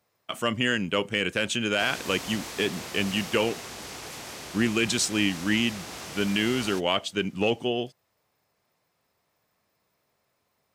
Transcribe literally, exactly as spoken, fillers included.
from here and don't pay attention to that, like you and, and you don't religiously read the news or watch the local